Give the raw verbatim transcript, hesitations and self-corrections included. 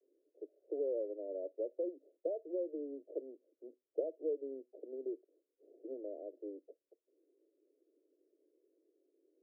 to swear and all that stuff. So that's where the com- that's where the comedic humor actually